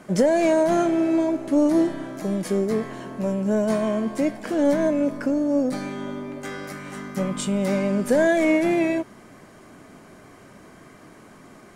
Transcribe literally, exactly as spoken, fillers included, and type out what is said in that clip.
Ada yang mampu untuk menghentikanku mencintai.